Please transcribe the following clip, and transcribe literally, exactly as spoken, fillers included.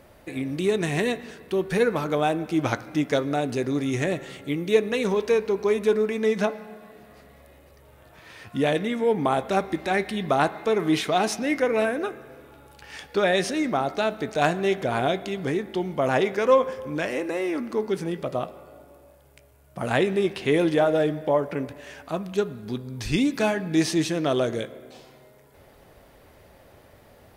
Indian है तो फिर भगवान की भक्ति करना जरूरी है, इंडियन नहीं होते तो कोई जरूरी नहीं था। यानी वो माता पिता की बात पर विश्वास नहीं कर रहा है ना। तो ऐसे ही माता पिता ने कहा कि भाई तुम पढ़ाई करो, नहीं नहीं उनको कुछ नहीं पता, पढ़ाई नहीं खेल ज्यादा इंपॉर्टेंट। अब जब बुद्धि का डिसीजन अलग है,